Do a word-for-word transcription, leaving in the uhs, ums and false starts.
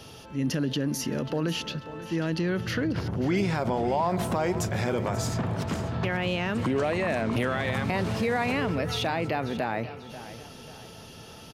The intelligentsia abolished the idea of truth. We have a long fight ahead of us. Here I am. Here I am. Here I am. And here I am with Shai Davidai.